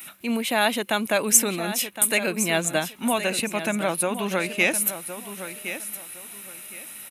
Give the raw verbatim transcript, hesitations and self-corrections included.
I musiała się tamta usunąć z tego gniazda. Młode się potem rodzą, dużo ich jest?